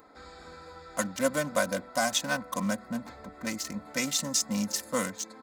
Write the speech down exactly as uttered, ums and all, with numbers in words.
are driven by their passion and commitment to placing patients' needs first